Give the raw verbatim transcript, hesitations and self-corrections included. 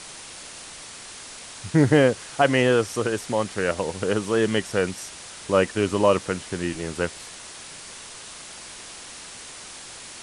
I mean, it's it's Montreal. It's, it makes sense. Like, there's a lot of French Canadians there.